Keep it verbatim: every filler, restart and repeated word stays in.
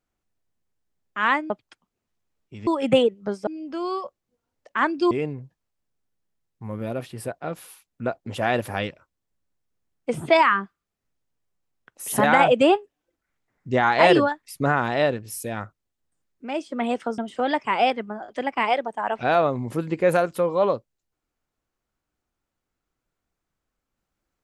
عنده ايدين بالظبط. عنده عنده ايدين وما بيعرفش يسقف. لا مش عارف الحقيقة. الساعة مش عندها الساعة ايدين. دي عقارب، ايوه اسمها عقارب الساعة. ماشي، ما هي فظيعة، مش هقول لك عقارب، ما قلت لك عقارب هتعرفها. اه المفروض دي كده سألت سؤال غلط.